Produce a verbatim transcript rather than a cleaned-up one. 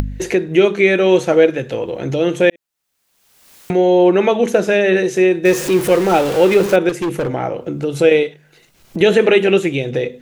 es que yo quiero saber de todo. Entonces, como no me gusta ser, ser desinformado, odio estar desinformado. Entonces, yo siempre he dicho lo siguiente.